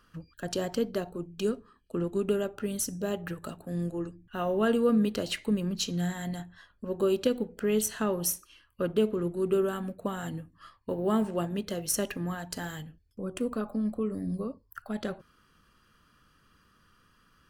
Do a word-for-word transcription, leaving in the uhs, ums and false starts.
kati ate dda ku ddyo ku luguudo lwa Prince Badru Kakungulu. Awo waliwo mita kikumi mu kinaana. Vuga oyite ku Press House odde ku luguudo lwa Mukwano, obuwanvu bwa mita bisatu mu ataano. Bw'otuuka ku Nkulungo kwata